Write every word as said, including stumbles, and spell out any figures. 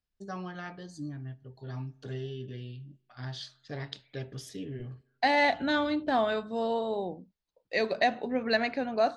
Dar uma olhadazinha, né? Procurar um trailer. Acho, será que é possível? É, não, então, eu vou. Eu, é, o problema é que eu não gosto